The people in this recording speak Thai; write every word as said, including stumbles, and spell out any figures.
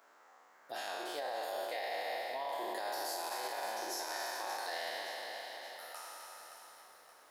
มหาวิทยาลัยขอนแก่นมอบทุนการศึกษาให้การศึกษาขาดแคลน